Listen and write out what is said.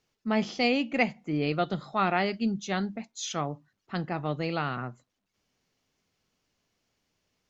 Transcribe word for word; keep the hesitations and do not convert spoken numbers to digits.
Mae Llei gredu ei fod yn chwarae ag injan betrol pan gafodd ei ladd.